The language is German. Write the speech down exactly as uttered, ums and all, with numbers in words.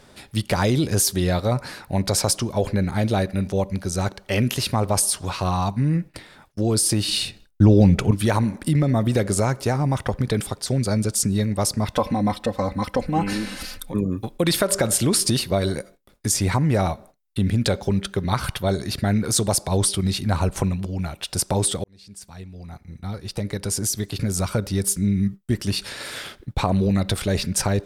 wie geil es wäre, und das hast du auch in den einleitenden Worten gesagt, endlich mal was zu haben, wo es sich lohnt. Und wir haben immer mal wieder gesagt, ja, mach doch mit den Fraktionseinsätzen irgendwas, mach doch mal, mach doch mal, mach doch mal. Mhm. Und, und ich fand es ganz lustig, weil sie haben ja im Hintergrund gemacht, weil ich meine, sowas baust du nicht innerhalb von einem Monat. Das baust du auch nicht in zwei Monaten. Ne? Ich denke, das ist wirklich eine Sache, die jetzt ein, wirklich ein paar Monate vielleicht in Zeit